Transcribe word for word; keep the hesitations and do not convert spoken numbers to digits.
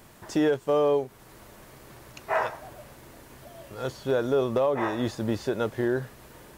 T F O. That's that little doggy that used to be sitting up here.